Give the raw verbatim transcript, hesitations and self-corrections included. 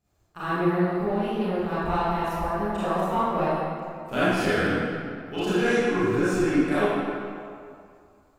I'm Erin McCoy, here with my podcast partner, Charles Bonwell. Thanks, Erin. Well, today we're visiting El